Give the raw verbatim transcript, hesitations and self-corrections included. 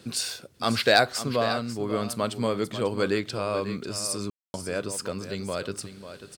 am stärksten, am stärksten waren, wo wir uns manchmal wirklich auch überlegt haben, ist es das noch wert, das ganze Ding weiter zu